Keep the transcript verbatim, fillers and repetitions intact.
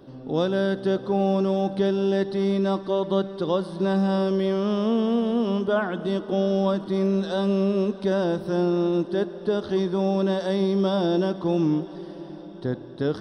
ولا تكونوا كالتي نقضت غزلها من بعد قوة أنكاثا تتخذون أيمانكم